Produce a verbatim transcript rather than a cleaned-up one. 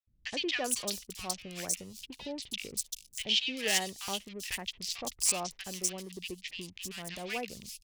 As he jumped onto the passing wagon, he called to Jess, and she ran out of a patch of soft grass under one of the big trees behind our wagons.